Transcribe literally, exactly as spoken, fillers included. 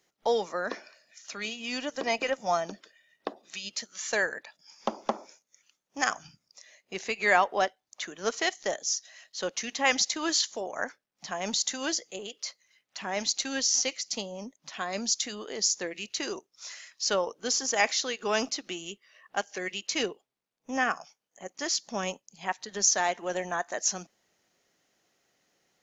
over three u to the negative one v to the third. Now, you figure out what two to the fifth is. So two times two is four, times two is eight, times two is sixteen, times two is thirty-two. So this is actually going to be a thirty-two. Now, at this point, you have to decide whether or not that's something